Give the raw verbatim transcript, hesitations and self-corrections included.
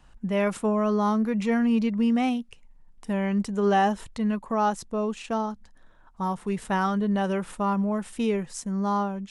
Therefore a longer journey did we make. Turned to the left in a crossbow shot. Off we found another far more fierce and large.